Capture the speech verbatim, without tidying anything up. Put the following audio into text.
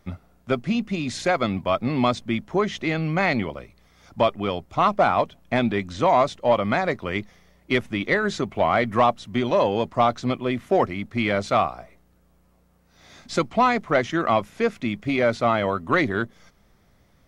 The P P seven button must be pushed in manually, but will pop out and exhaust automatically if the air supply drops below approximately forty P S I. Supply pressure of fifty P S I or greater